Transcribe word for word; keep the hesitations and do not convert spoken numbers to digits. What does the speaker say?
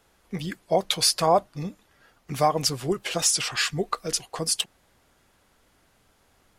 wie Orthostaten und waren sowohl plastischer Schmuck als auch Konstruktion.